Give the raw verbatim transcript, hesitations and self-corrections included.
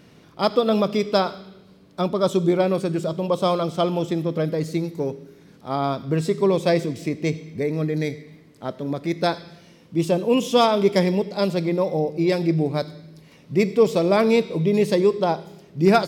Ato nang makita ang pagkasubirano sa Dios, atong basahon ang Salmo one thirty-five, uh, versikulo six ug seven. Gaingon dinhi atong makita, bisan unsa ang gikahimutan sa Ginoo iyang gibuhat. Didto sa langit ug dinhi sa yuta, diha